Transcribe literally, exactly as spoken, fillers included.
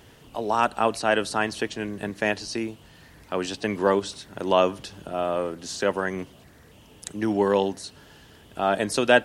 A lot outside of science fiction and fantasy. I was just engrossed. I loved uh, discovering new worlds. Uh, and so that